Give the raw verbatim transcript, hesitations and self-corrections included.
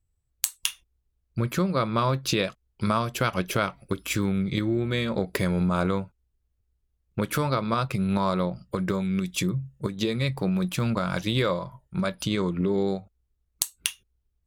Muchungwa ma ochiek ma ochwak ochwak ochung' iume okemo malo. Muchungwa ma king'olo odong' nuchu ojenge kuom muchungwa ariyo matiyo lo.